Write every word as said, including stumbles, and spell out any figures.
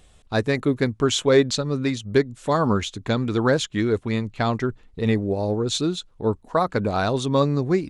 I think we can persuade some of these big farmers to come to the rescue if we encounter any walruses or crocodiles among the wheat.